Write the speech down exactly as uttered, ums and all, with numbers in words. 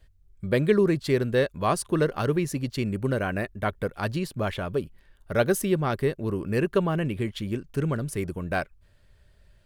பெங்களூரைச் சேர்ந்த வாஸ்குலர் அறுவை சிகிச்சை நிபுணரான டாக்டர் அஜீஸ் பாஷாவை ரகசியமாக ஒரு நெருக்கமான நிகழ்ச்சியில் திருமணம் செய்து கொண்டார்.